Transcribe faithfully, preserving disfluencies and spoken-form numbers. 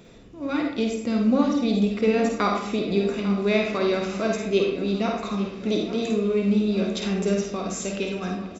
What is the most ridiculous outfit you can wear for your first date without completely ruining your chances for a second one